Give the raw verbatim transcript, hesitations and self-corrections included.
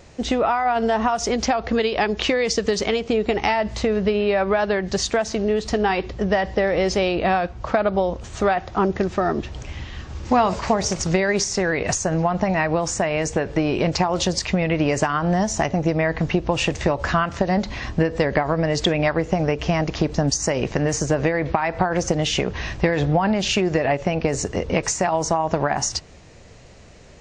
Since you are on the House Intel Committee, I'm curious if there's anything you can add to the uh, rather distressing news tonight that there is a uh, credible threat unconfirmed. Well, of course, it's very serious. And one thing I will say is that the intelligence community is on this. I think the American people should feel confident that their government is doing everything they can to keep them safe. And this is a very bipartisan issue. There is one issue that I think is excels all the rest.